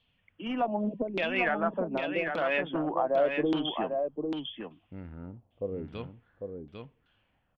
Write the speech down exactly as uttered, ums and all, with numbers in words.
Y la municipalidad de Fernández a través de su área de producción. Uh-huh. Correcto, correcto.